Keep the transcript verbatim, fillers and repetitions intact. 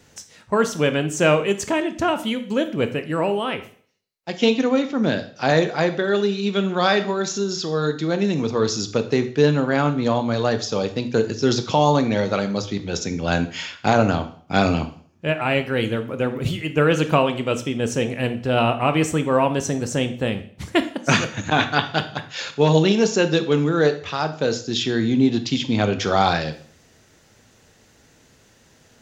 horsewomen, so it's kind of tough. You've lived with it your whole life. I can't get away from it. I, I barely even ride horses or do anything with horses, but they've been around me all my life. So I think that there's a calling there that I must be missing, Glenn. I don't know. I don't know. I agree. There, there, there is a calling you must be missing, and uh, obviously we're all missing the same thing. Well, Helena said that when we were at Podfest this year, you need to teach me how to drive.